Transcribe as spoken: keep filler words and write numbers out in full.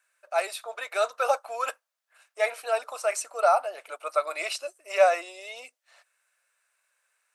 Aí eles ficam brigando pela cura. E aí no final ele consegue se curar, né? Já que ele é o protagonista. E aí